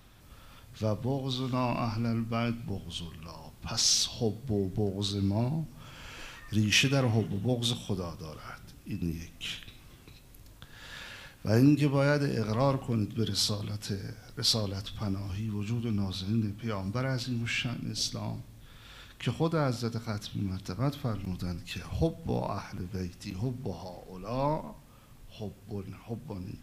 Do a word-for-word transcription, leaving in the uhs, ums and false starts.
و بغضنا اهل البیت بغض الله. پس حب و بغض ما ریشه در حب و بغض خدا دارد. این یک. و اینکه باید اقرار کنید به رسالت رسالت پناهی وجود نازنین پیامبر عظیم الشأن اسلام که خود حضرت ختمی مرتبت فرمودند که حب اهل بیتی حب هؤلاء حب حبانی